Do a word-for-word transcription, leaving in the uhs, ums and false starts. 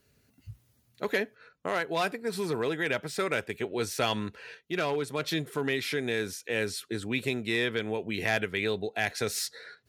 Okay. All right. Well, I think this was a really great episode. I think it was, um, you know, as much information as as as we can give and what we had available access